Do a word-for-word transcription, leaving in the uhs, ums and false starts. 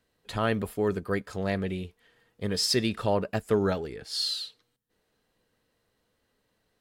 time before the Great Calamity, in a city called Aetherelius.